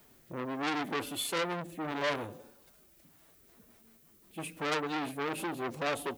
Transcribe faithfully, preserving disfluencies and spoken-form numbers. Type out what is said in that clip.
We'll be reading verses seven through eleven. Just pray over these verses. The Apostle